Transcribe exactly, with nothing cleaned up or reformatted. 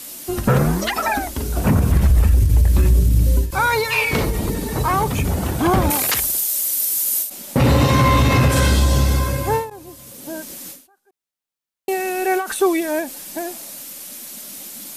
Ouch! Relaksuję.